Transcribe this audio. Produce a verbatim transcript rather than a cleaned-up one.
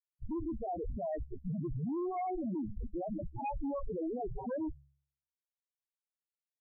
Think about it, guys. If you own me, if you have the power of the Lord,